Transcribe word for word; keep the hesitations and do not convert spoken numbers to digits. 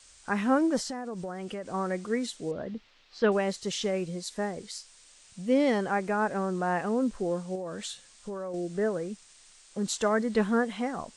I hung the saddle blanket on a greasewood so as to shade his face. Then I got on my own poor horse, poor old Billy, and started to hunt help.